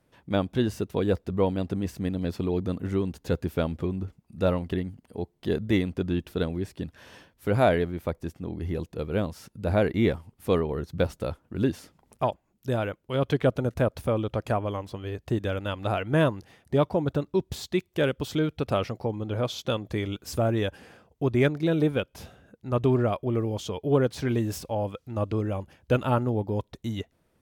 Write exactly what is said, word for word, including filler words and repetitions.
Men priset var jättebra, om jag inte missminner mig så låg den runt trettiofem pund däromkring. Och det är inte dyrt för den whiskyn. För här är vi faktiskt nog helt överens. Det här är förra årets bästa release. Ja, det är det. Och jag tycker att den är tätt följd av Kavalan som vi tidigare nämnde här. Men det har kommit en uppstickare på slutet här som kom under hösten till Sverige. Och det är en Glenlivet Nadurra Oloroso. Årets release av Nadurran. Den är något i